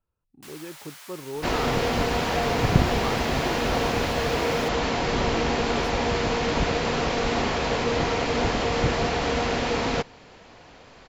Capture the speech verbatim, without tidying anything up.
मुझे खुद पर रोना आ रहा है।